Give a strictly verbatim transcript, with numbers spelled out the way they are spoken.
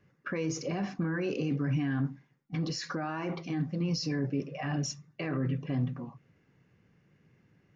praised F. Murray Abraham, and described Anthony Zerbe as "ever dependable".